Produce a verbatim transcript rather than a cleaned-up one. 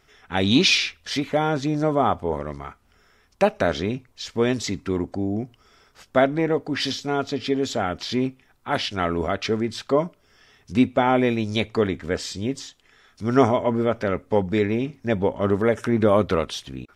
A již přichází nová pohroma. Tataři, spojenci Turků, vpadli roku šestnáct set šedesát tři až na Luhačovicko, vypálili několik vesnic, mnoho obyvatel pobili nebo odvlekli do otroctví.